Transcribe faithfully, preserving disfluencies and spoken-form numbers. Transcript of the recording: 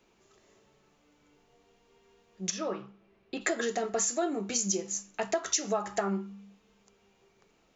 джой и как же там по своему пиздец а так чувак там